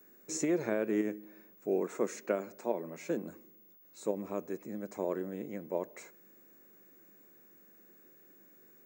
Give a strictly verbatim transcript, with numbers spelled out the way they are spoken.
Vi ser här i vår första talmaskin som hade ett inventarium enbart